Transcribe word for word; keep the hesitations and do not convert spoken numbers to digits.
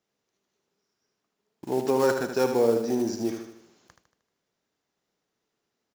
ну давай хотя бы один из них